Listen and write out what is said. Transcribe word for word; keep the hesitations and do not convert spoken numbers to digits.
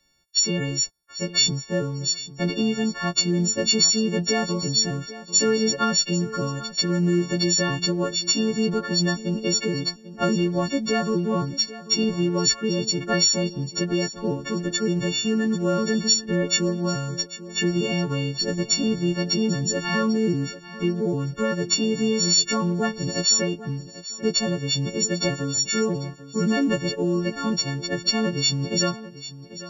series, fiction films, and even cartoons that you see the devil himself. So it is asking God to remove the desire to watch T V because nothing is good, only what the devil wants. T V was created by Satan to be a portal between the human world and the spiritual world. Through the airwaves of the T V the demons of hell move. Be warned, brother, T V is a strong weapon of Satan. The television is the devil's draw. Remember that all the content of television is off.